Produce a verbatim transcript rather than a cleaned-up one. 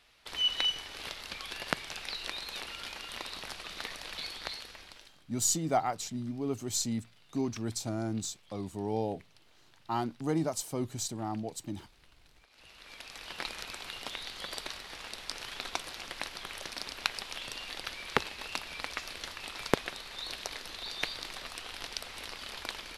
you'll see that actually you will have received good returns overall. And really that's focused around what's been